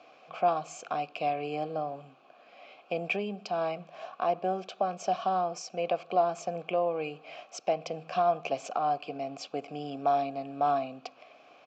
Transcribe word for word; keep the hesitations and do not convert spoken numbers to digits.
cross I carry alone. In dreamtime, I built once a house made of glass and glory, spent in countless arguments with me, mine, and mind.